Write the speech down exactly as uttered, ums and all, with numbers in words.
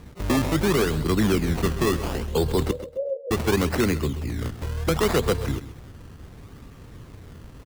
Un futuro è un groviglio di insortori o trasformazioni continue. Da cosa partire?